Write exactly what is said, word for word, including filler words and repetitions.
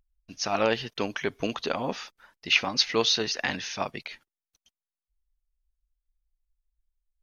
zahlreiche dunkle Punkte auf, die Schwanzflosse ist einfarbig.